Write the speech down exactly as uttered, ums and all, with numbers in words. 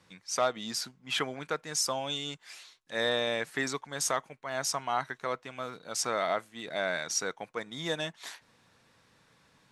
sabe? Isso me chamou muita atenção e é, fez eu começar a acompanhar essa marca, que ela tem uma, essa, avi- é, essa companhia, né?